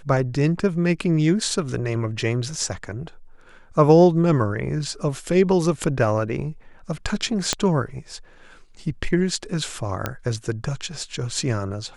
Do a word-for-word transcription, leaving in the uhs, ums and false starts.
by dint of making use of the name of James the Second, of old memories, of fables of fidelity, of touching stories, he pierced as far as the Duchess Josiana's